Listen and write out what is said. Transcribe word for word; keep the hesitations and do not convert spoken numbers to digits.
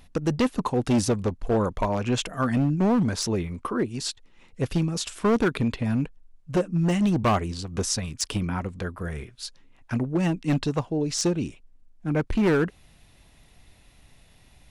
But the difficulties of the poor apologist are enormously increased if he must further contend that many bodies of the saints came out of their graves, and went into the holy city, and appeared